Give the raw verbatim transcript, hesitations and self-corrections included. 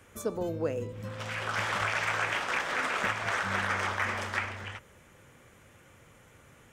possible way.